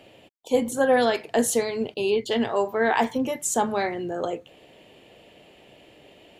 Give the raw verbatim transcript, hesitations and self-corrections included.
kids that are like a certain age and over, I think it's somewhere in the like